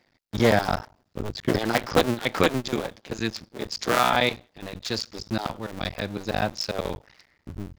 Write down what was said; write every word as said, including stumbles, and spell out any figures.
Yeah. Well, that's good. And I couldn't I couldn't do it because it's it's dry and it just was not where my head was at. So mm-hmm.